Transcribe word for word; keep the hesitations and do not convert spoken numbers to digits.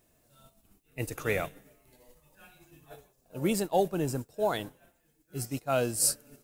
into Creo. The reason open is important is because